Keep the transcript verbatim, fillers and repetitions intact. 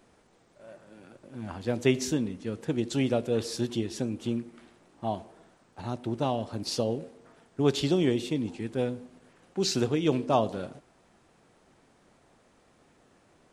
呃嗯，好像这一次你就特别注意到这十节圣经，哦，把它读到很熟。如果其中有一些你觉得不时的会用到的，